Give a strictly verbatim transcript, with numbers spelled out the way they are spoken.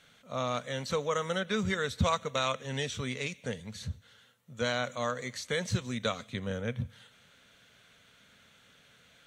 Uh, and so what I'm going to do here is talk about initially eight things that are extensively documented